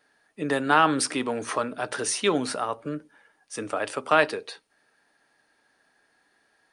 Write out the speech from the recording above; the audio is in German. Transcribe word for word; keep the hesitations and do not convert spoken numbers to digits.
in der Namensgebung von Adressierungsarten sind weit verbreitet.